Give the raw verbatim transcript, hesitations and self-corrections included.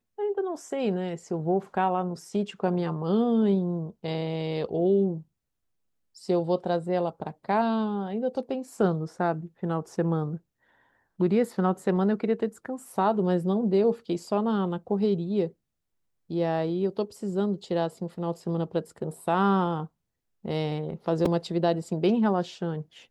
Ainda não sei, né, se eu vou ficar lá no sítio com a minha mãe, é, ou se eu vou trazer ela pra cá. Ainda tô pensando, sabe, final de semana. Guria, esse final de semana eu queria ter descansado, mas não deu, fiquei só na, na correria. E aí eu tô precisando tirar, assim, um final de semana para descansar, é, fazer uma atividade, assim, bem relaxante.